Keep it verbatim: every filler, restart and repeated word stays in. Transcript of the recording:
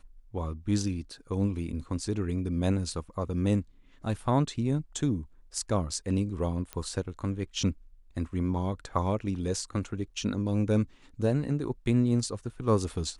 While busied only in considering the manners of other men, I found here, too, scarce any ground for settled conviction, and remarked hardly less contradiction among them than in the opinions of the philosophers.